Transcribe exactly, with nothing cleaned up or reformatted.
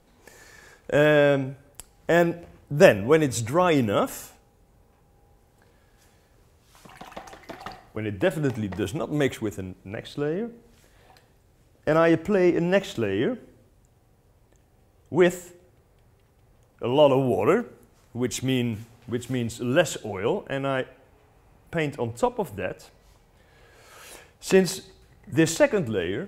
Um, and then, when it's dry enough, when it definitely does not mix with the next layer, and I apply a next layer with a lot of water, which, mean, which means less oil, and I paint on top of that. Since this second layer